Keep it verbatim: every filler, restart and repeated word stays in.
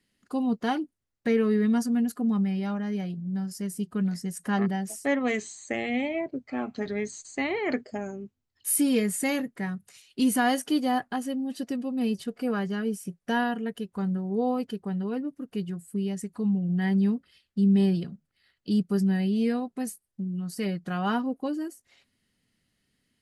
como tal, pero vive más o menos como a media hora de ahí. No sé si conoces Ah, Caldas. pero es cerca, pero es cerca. Sí, es cerca. Y sabes que ya hace mucho tiempo me ha dicho que vaya a visitarla, que cuando voy, que cuando vuelvo, porque yo fui hace como un año y medio. Y pues no he ido, pues, no sé, trabajo, cosas.